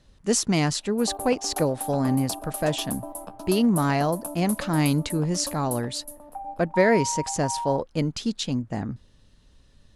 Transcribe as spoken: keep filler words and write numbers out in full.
This master was quite skillful in his profession, being mild and kind to his scholars, but very successful in teaching them.